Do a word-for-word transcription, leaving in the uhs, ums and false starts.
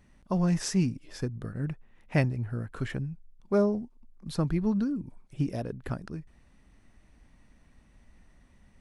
"Oh, I see," said Bernard, handing her a cushion. "Well, some people do," he added kindly.